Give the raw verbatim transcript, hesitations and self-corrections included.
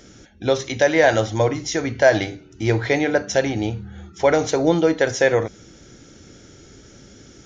Los italianos Maurizio Vitali y Eugenio Lazzarini fueron segundo y tercero.